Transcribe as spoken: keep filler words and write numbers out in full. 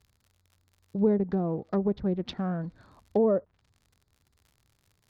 where to go or which way to turn, or